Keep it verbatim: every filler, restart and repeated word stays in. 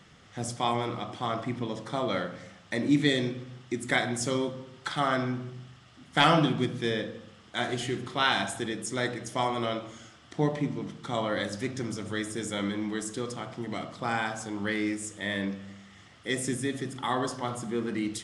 has fallen upon people of color. And even it's gotten so confounded with the uh, issue of class that it's like it's fallen on poor people of color as victims of racism, and we're still talking about class and race, and it's as if it's our responsibility to